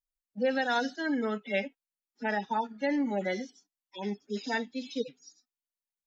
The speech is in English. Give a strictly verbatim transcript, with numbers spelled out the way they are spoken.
They were also noted for Ogden models and specialty shapes.